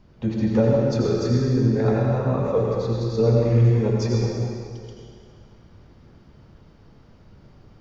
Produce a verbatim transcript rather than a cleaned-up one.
Durch die damit zu erzielende Mehreinnahme erfolgte sozusagen die Refinanzierung.